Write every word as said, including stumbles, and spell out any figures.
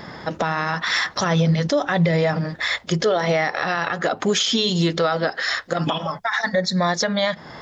Apa klien itu ada yang gitulah ya, uh, agak pushy gitu, agak gampang marahan dan semacamnya.